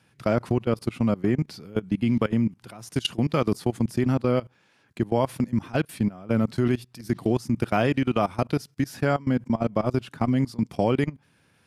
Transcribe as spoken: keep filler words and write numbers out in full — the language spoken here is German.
Dreierquote hast du schon erwähnt, die ging bei ihm drastisch runter, also zwei von zehn hat er geworfen im Halbfinale. Natürlich diese großen drei, die du da hattest bisher mit Mal, Basic, Cummings und Paulding,